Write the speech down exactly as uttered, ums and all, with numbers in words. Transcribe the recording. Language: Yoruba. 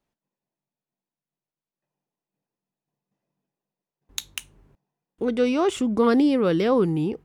Òjò yóò ṣú gan ní ìrọ̀lẹ́ òní.